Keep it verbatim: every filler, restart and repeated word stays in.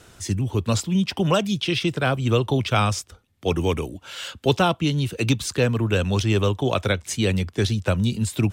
Si důchod na sluníčku mladí Češi tráví velkou část pod vodou. Potápění v egyptském Rudém moři je velkou atrakcí a někteří tamní instruktoři